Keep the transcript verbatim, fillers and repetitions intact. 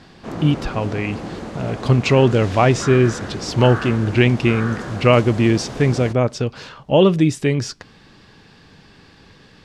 eat, how they uh, control their vices, such as smoking, drinking, drug abuse, things like that. So all of these things